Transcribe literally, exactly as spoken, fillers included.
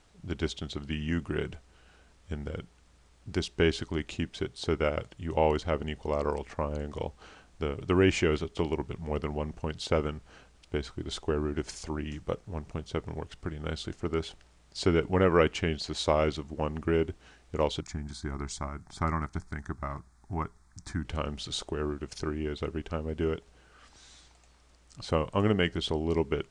the distance of the U-grid, in that this basically keeps it so that you always have an equilateral triangle. The, the ratio is it's a little bit more than one point seven. It's basically the square root of three, but one point seven works pretty nicely for this. So that whenever I change the size of one grid, it also changes the other side. So I don't have to think about what two times the square root of three is every time I do it. So I'm going to make this a little bit